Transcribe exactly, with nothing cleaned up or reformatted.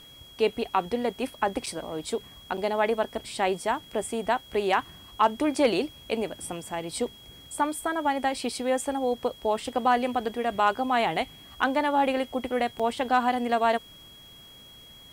K P Abdul Latheef അധ്യക്ഷത വഹിച്ചു. Anganwadi worker Shaija, Praseetha, പ്രിയ, അബ്ദുൾ ജലീൽ എന്നിവർ സംസാരിച്ചു. സംസ്ഥാന വനിതാ ശിശുവികസന വകുപ്പ് പോഷകബാല്യം പദ്ധതിയുടെ ഭാഗമായാണ് അംഗനവാടികളിൽ കുട്ടികളുടെ പോഷകാഹാര നിലവാരം